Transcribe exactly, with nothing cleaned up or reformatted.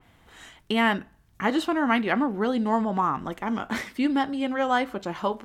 And I just want to remind you, I'm a really normal mom. Like I'm a, if you met me in real life, which I hope